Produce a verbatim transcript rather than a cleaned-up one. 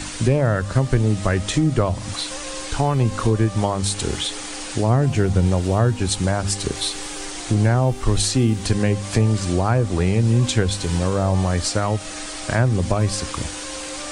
They are accompanied by two dogs, tawny-coated monsters, larger than the largest mastiffs, who now proceed to make things lively and interesting around myself and the bicycle.